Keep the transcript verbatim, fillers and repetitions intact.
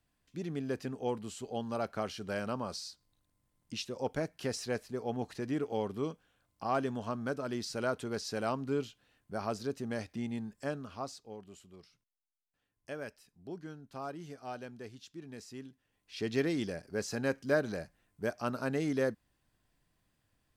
Bir milletin ordusu onlara karşı dayanamaz. İşte o pek kesretli, o muktedir ordu, Ali Muhammed Aleyhisselatu Vesselam'dır ve Hazreti Mehdi'nin en has ordusudur. Evet, bugün tarihi alemde hiçbir nesil, şecere ile ve senetlerle ve anane ile